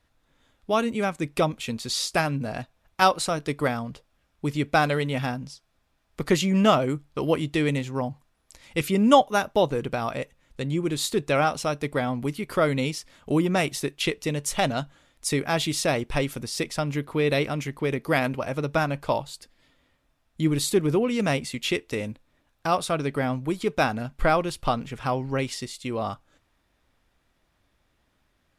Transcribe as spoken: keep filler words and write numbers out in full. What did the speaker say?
Why didn't you have the gumption to stand there, outside the ground, with your banner in your hands? Because you know that what you're doing is wrong. If you're not that bothered about it, then you would have stood there outside the ground with your cronies, or your mates that chipped in a tenner to, as you say, pay for the six hundred quid, eight hundred quid, a grand, whatever the banner cost. You would have stood with all of your mates who chipped in, outside of the ground with your banner, proud as punch of how racist you are.